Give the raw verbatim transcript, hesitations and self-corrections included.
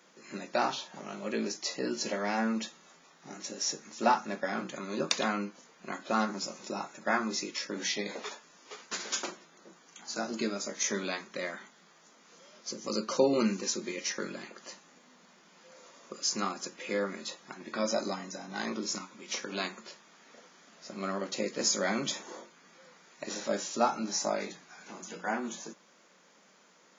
like that, and what I'm going to do is tilt it around until it's sitting flat on the ground, and when we look down in our plan when something flat on the ground, we see a true shape. So that'll give us our true length there. So if it was a cone, this would be a true length. But it's not, it's a pyramid, and because that line's at an angle, it's not going to be true length. So I'm going to rotate this around, as if I flatten the side onto the ground.